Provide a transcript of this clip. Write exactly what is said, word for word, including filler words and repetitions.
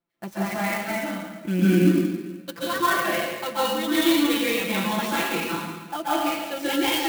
That's right. Mm-hmm. The climate of a really, really, really, okay, so the next